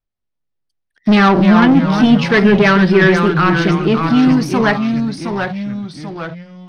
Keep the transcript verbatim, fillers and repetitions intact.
Now, now one key trigger down here is the option. If you select, select, select,